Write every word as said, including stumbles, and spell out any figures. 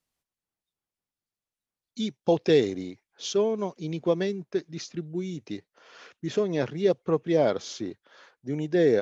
I poteri sono iniquamente distribuiti. Bisogna riappropriarsi di un'idea